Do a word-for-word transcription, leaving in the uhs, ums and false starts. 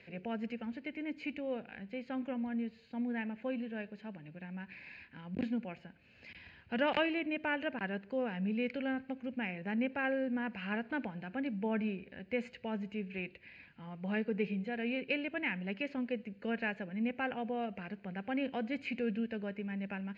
के अरे पोजिटिभ आउँछ त्यति नै छिटो चाहिँ सङ्क्रमण यो समुदायमा फैलिरहेको छ भन्ने कुरामा बुझ्नुपर्छ। र अहिले नेपाल र भारतको हामीले तुलनात्मक रूपमा हेर्दा नेपालमा भारतमा भन्दा पनि बढी टेस्ट पोजिटिभ रेट भएको देखिन्छ र यो यसले पनि हामीलाई के सङ्केत गरिरहेछ भने नेपाल अब भारतभन्दा पनि अझै छिटो द्रुत गतिमा नेपालमा